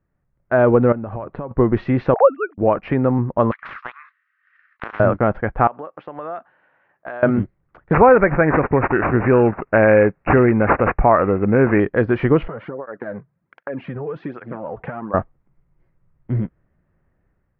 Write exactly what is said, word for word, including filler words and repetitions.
uh, when they're in the hot tub, where we see someone watching them on like, uh, like a tablet or something like that. Um, Because one of the big things, of course, that's revealed uh, during this this part of the, the movie is that she goes for a shower again, and she notices like a little camera. Mm-hmm.